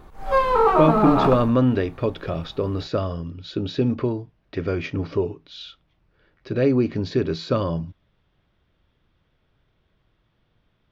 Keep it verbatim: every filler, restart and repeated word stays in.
Welcome to our Monday podcast on the Psalms, some simple devotional thoughts. Today we consider Psalm